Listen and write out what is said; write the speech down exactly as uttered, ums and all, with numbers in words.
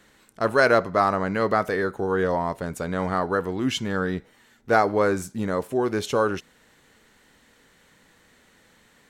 I've read up about him. I know about the Air Coryell offense. I know how revolutionary that was, you know, for this Chargers.